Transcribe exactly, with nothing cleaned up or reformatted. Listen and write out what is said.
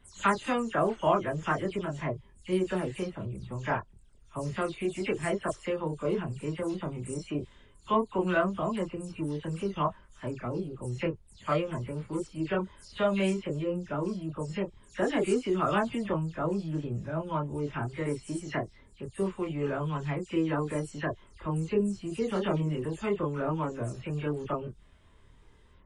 擦槍走火引發一啲問題，呢啲都係非常嚴重㗎。洪秀柱主席喺十四號舉行記者會上面表示，國共兩黨嘅政治互信基礎係九二共識。蔡英文政府至今尚未承認九二共識，僅係表示台灣尊重九二年兩岸會談嘅歷史事實，亦都呼籲兩岸喺既有嘅事實同政治基礎上面嚟到推動兩岸良性嘅互動。